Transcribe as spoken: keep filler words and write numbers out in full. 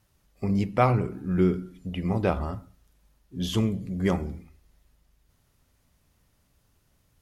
On y parle le du mandarin zhongyuan.